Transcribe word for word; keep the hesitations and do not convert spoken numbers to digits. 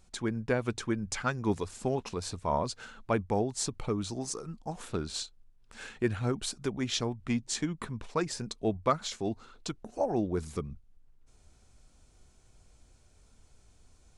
to endeavour to entangle the thoughtless of ours by bold supposals and offers, in hopes that we shall be too complacent or bashful to quarrel with them.